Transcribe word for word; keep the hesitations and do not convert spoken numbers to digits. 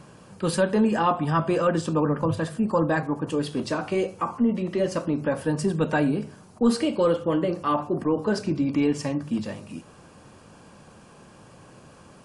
तो सर्टेनली आप यहाँ पे अर्डिस्टर्ब dot com slash free call back broker choice पे जाके अपनी डिटेल्स, अपनी प्रेफरेंसेस बताइए, उसके कॉरेस्पॉन्डिंग आपको ब्रोकर्स की डिटेल सेंड की जाएंगी।